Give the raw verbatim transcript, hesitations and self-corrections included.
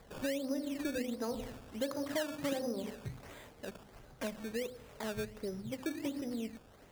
pour modifier l'évidence de contrôle pour l'avenir. S D avec beaucoup de possibilités.